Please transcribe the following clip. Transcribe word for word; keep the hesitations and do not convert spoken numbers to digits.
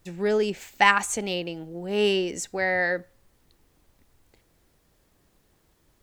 really fascinating ways where